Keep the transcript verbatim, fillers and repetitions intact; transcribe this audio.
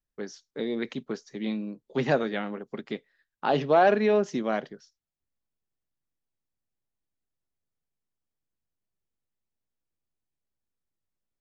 pues el equipo esté bien cuidado, llamémosle, porque hay barrios y barrios.